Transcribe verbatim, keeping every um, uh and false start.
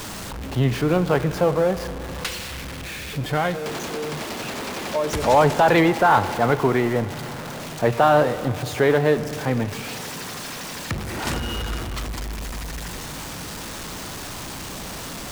Can you shoot him so I can tell Bryce? Can try? Oh, ahí está arribita. Ya me cubrí bien. Ahí está, straight ahead, Jaime.